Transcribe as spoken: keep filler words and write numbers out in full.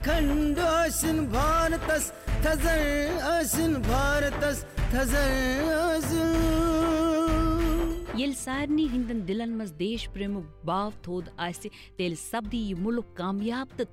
खंड आसिन भारतस थजर आसिन भारतस थजर आसिन येल सारनी हिंदन दिलन मज देश प्रेम बाव थोद आसे तेल सब्दी मुल्क कामयाब